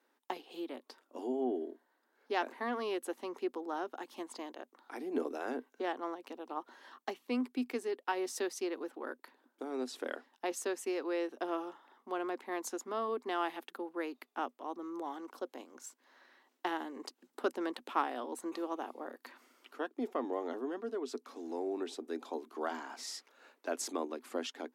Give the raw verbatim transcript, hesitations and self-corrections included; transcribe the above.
I hate it. Oh. Yeah, apparently it's a thing people love. I can't stand it. I didn't know that. Yeah, I don't like it at all. I think because it, I associate it with work. Oh, that's fair. I associate it with, uh, one of my parents has mowed. Now I have to go rake up all the lawn clippings and put them into piles and do all that work. Correct me if I'm wrong. I remember there was a cologne or something called Grass that smelled like fresh cut